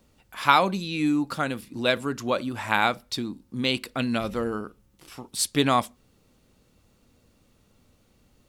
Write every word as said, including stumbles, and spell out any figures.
How do you kind of leverage what you have to make another spin-off